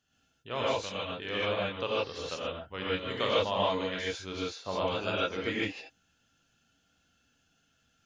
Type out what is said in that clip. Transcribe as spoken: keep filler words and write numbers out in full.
Jaoskonnad ei ole ainult Tartussele, vaid igas maakonnakeskuses saavad hääletada kõik.